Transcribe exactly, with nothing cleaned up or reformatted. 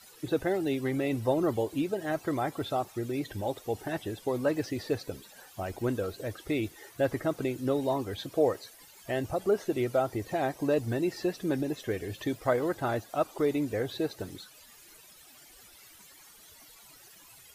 Games apparently remained vulnerable even after Microsoft released multiple patches for legacy systems, like Windows X P, that the company no longer supports. And publicity about the attack led many system administrators to prioritize upgrading their systems.